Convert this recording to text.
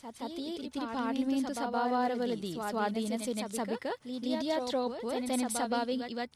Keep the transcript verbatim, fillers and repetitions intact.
සතියේ ඉතිරි පාර්ලිමේන්තු සභාවාරවලදී ස්වාධීන සෙනෙට් සභික ලීඩියා ත්‍රෝප්ව සෙනෙට් සභාවෙන් ඉවත්